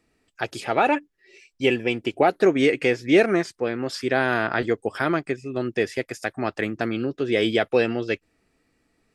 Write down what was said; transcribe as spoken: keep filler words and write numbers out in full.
Akihabara. Y el veinticuatro, que es viernes, podemos ir a, a Yokohama, que es donde decía que está como a treinta minutos, y ahí ya podemos de